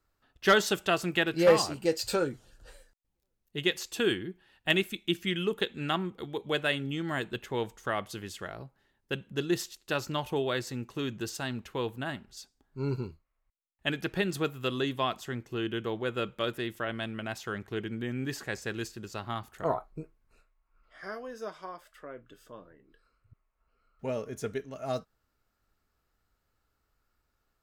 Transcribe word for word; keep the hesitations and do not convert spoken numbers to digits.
Joseph doesn't get a tribe. Yes, he gets two. He gets two, and if you, if you look at num where they enumerate the twelve tribes of Israel, the the list does not always include the same twelve names. Mm-hmm. And it depends whether the Levites are included or whether both Ephraim and Manasseh are included. And in this case, they're listed as a half tribe. All right. How is a half tribe defined? Well, it's a bit like. Uh,